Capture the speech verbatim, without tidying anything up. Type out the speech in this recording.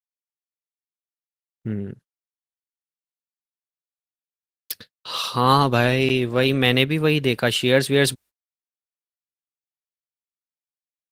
हम्म। हाँ भाई, वही मैंने भी वही देखा, शेयर्स वेयर्स।